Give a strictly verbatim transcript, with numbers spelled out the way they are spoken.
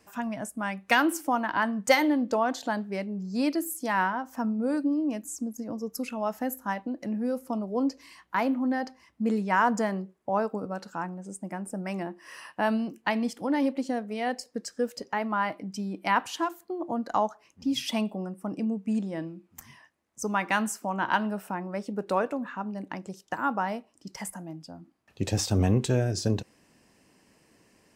Fangen wir erstmal ganz vorne an, denn in Deutschland werden jedes Jahr Vermögen, jetzt müssen sich unsere Zuschauer festhalten, in Höhe von rund hundert Milliarden Euro übertragen. Das ist eine ganze Menge. Ähm, ein nicht unerheblicher Wert betrifft einmal die Erbschaften und auch die Schenkungen von Immobilien. So mal ganz vorne angefangen. Welche Bedeutung haben denn eigentlich dabei die Testamente? Die Testamente sind